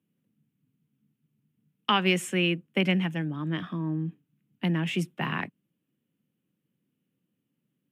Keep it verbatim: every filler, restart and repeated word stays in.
Obviously, they didn't have their mom at home, and now she's back.